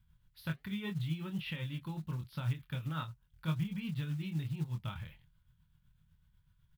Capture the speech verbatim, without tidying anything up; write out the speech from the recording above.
सक्रिय जीवन शैली को प्रोत्साहित करना कभी भी जल्दी नहीं होता है।